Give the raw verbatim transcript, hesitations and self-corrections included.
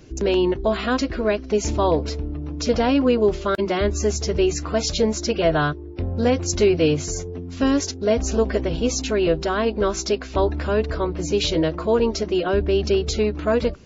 mean, or how to correct this fault. Today we will find answers to these questions together. Let's do this. First, let's look at the history of diagnostic fault code composition according to the O B D two protocol.